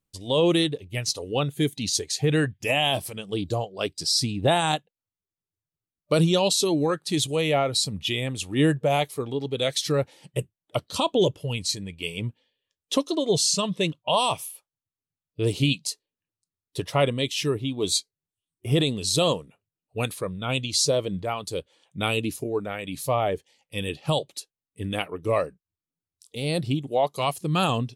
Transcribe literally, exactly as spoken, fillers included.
loaded against a one fifty-six hitter. Definitely don't like to see that. But he also worked his way out of some jams, reared back for a little bit extra at a couple of points in the game, took a little something off the heat to try to make sure he was hitting the zone. Went from ninety-seven down to ninety-four, ninety-five, and it helped in that regard. And he'd walk off the mound